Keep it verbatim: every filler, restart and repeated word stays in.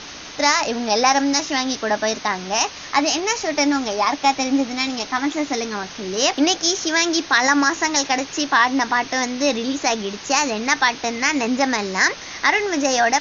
இவங்க எல்லாரும் தான் சிவாங்கி கூட போயிருக்காங்க. அது என்ன ஷூட்டுன்னு உங்க யாருக்கா தெரிஞ்சதுன்னா நீங்க கமெண்ட்ஸ்ல சொல்லுங்க மக்களே. இன்னைக்கு சிவாங்கி பல மாசங்கள் கழிச்சு பாடின பாட்டு வந்து ரிலீஸ் ஆகிடுச்சு. அது என்ன பாட்டுன்னா நெஞ்சமெல்லாம். அருண் விஜயோட